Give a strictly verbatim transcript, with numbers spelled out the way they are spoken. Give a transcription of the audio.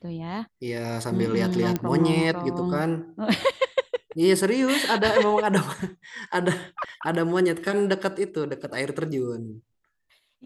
gitu ya. Iya, sambil mm-mm, lihat-lihat monyet gitu kan. Iya serius, ada emang ada ada ada monyet kan dekat itu, dekat air terjun.